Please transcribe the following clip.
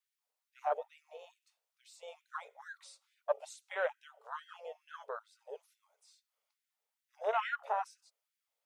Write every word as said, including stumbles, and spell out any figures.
They have what they need. They're seeing great works of the Spirit. They're growing in numbers and influence. And then our passage,